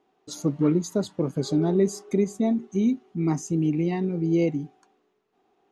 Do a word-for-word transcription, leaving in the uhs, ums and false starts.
Los futbolistas profesionales Cristian y Massimiliano Vieri.